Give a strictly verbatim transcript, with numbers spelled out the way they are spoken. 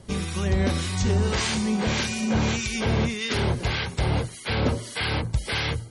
Clear to me.